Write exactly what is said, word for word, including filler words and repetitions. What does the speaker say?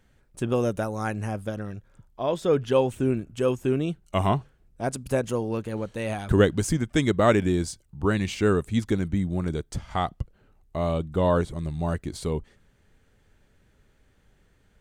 to build up that line and have veteran. Also, Joe Thuney. Joe Thuney. Uh huh. That's a potential look at what they have. Correct. But see, the thing about it is Brandon Sheriff, he's going to be one of the top uh, guards on the market. So